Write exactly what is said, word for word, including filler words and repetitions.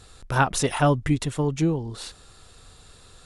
Perhaps it held beautiful jewels.